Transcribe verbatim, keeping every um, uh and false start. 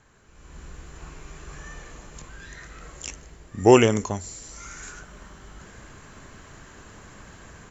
боленко